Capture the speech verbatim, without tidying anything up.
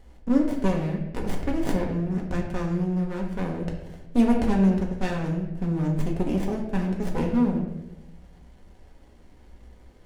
Once there, it was pretty certain that by following the rough road, he would come into the valley, from whence he could easily find his way home.